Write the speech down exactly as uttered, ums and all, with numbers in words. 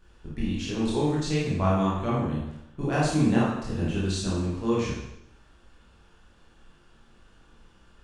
the beach and was overtaken by Montgomery, who asked me not to enter the stone enclosure.